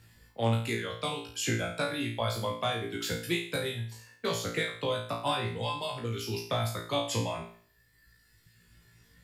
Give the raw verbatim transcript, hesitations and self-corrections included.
On kirjoittanut sydäntä riipaisevan päivityksen Twitteriin, jossa kertoo, että ainoa mahdollisuus päästä katsomaan